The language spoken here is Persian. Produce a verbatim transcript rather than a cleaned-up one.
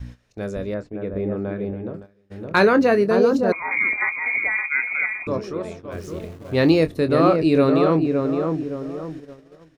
نظریت میگه بین النهرین اینا. الان جدیدا یک یعنی ابتدا ایرانیان ایرانیان